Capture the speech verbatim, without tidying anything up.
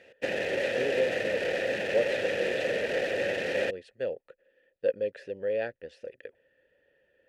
What's the reason in Sally's milk that makes them react as they do?